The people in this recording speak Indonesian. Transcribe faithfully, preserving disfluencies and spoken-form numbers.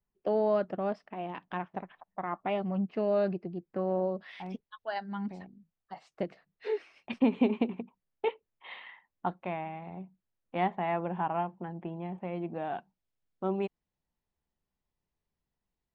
Itu, terus kayak karakter-karakter apa yang muncul gitu-gitu. Jadi aku emang okay. invested. Oke, okay. Ya saya berharap nantinya saya juga meminta